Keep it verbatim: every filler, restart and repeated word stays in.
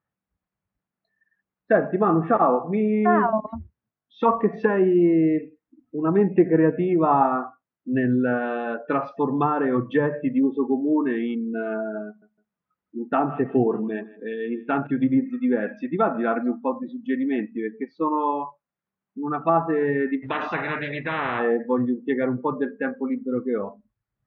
Senti, Manu, ciao, mi... Ciao. so che sei una mente creativa nel eh, trasformare oggetti di uso comune in, eh, in tante forme, eh, in tanti utilizzi diversi. Ti va di darmi un po' di suggerimenti? Perché sono in una fase di bassa creatività e voglio impiegare un po' del tempo libero che ho.